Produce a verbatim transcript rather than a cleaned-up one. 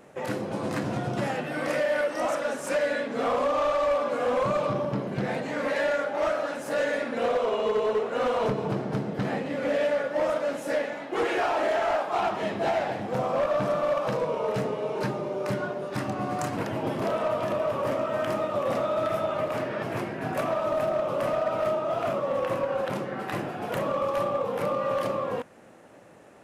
Can you hear Portland sing no, no? Can you hear Portland sing no, no? Can you hear Portland sing? We don't hear a fucking thing. No.